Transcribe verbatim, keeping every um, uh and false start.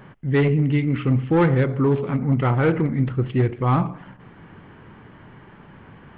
Wer hingegen schon vorher bloß an Unterhaltung interessiert war,